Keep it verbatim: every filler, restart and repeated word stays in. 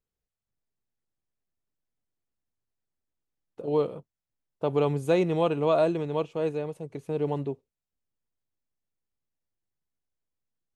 و... طب ولو مش زي نيمار اللي هو اقل من نيمار شويه، زي مثلا كريستيانو رونالدو؟